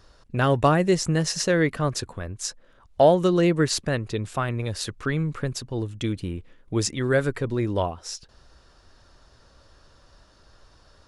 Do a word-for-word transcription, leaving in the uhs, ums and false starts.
Now by this necessary consequence, all the labor spent in finding a supreme principle of duty was irrevocably lost.